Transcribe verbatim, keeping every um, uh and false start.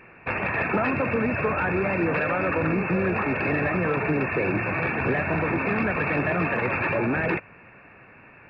Vamos a su disco A Diario, grabado con Beat Music en el año dos mil seis. La composición la presentaron tres, el Mike,